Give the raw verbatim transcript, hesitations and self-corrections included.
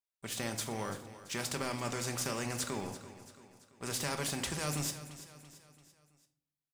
which stands for Just About Mothers Excelling in School, was established in two thousand seven.